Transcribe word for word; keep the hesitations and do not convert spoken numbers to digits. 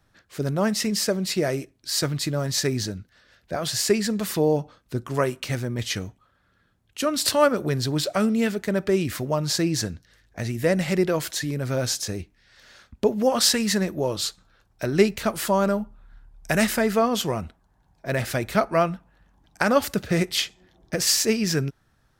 for the nineteen seventy-eight seventy-nine season. That was the season before the great Kevin Mitchell. John's time at Windsor was only ever going to be for one season, as he then headed off to university. But what a season it was. A League Cup final, an F A Vase run, an F A Cup run, and off the pitch, a season